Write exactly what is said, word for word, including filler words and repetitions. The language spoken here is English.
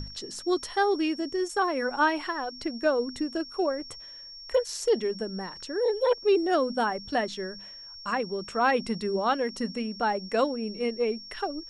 Just will tell thee the desire I have to go to the court. Consider the matter, and let me know thy pleasure. I will try to do honor to thee by going in a coat